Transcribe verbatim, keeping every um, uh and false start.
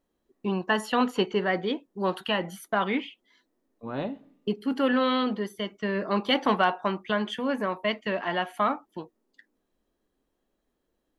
une patiente s'est évadée, ou en tout cas a disparu. Ouais. Et tout au long de cette euh, enquête, on va apprendre plein de choses. Et en fait, euh, à la fin, bon,